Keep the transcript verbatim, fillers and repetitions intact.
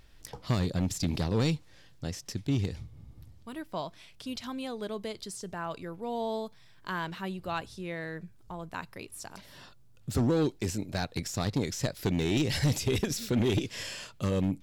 Hi, I'm Stephen Galloway. Nice to be here. Wonderful. Can you tell me a little bit just about your role, um, how you got here, all of that great stuff? The role isn't that exciting, except for me. It is for me. Um,